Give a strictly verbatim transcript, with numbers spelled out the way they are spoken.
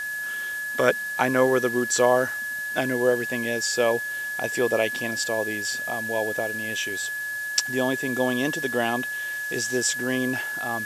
But I know where the roots are, I know where everything is, so I feel that I can install these um, well without any issues. The only thing going into the ground is this green um,